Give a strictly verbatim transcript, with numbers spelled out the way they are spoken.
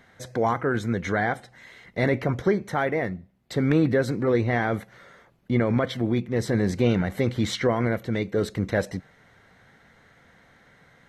blockers in the draft, and a complete tight end, to me, doesn't really have, you know, much of a weakness in his game. I think he's strong enough to make those contested